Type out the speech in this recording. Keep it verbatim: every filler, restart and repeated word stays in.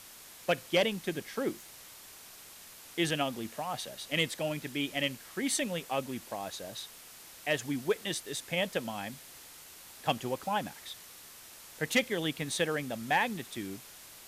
But getting to the truth is an ugly process, and it's going to be an increasingly ugly process as we witness this pantomime come to a climax, particularly considering the magnitude